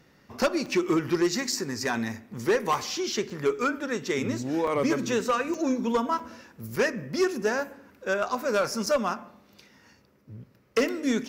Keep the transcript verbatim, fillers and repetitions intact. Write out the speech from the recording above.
Tabii ki öldüreceksiniz yani ve vahşi şekilde öldüreceğiniz bir cezayı uygulama ve bir de e, affedersiniz ama en büyük